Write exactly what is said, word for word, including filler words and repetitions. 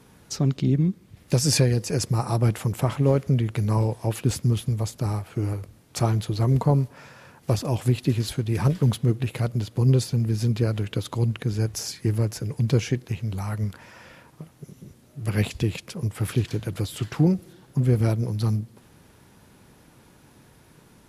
geben? Das ist ja jetzt erstmal Arbeit von Fachleuten, die genau auflisten müssen, was da für Zahlen zusammenkommen. Was auch wichtig ist für die Handlungsmöglichkeiten des Bundes, denn wir sind ja durch das Grundgesetz jeweils in unterschiedlichen Lagen berechtigt und verpflichtet, etwas zu tun. Und wir werden unseren